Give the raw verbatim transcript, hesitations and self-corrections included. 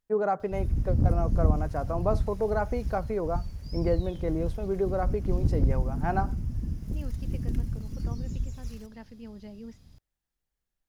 Videography नहीं करना करवाना चाहता हूँ, बस फोटोग्राफी काफ़ी होगा इंगेजमेंट के लिए, उसमें वीडियोग्राफी क्यों ही चाहिए होगा, है ना? नहीं उसकी फिक्र मत करो, फोटोग्राफी के साथ वीडियोग्राफी भी हो जाएगी। उस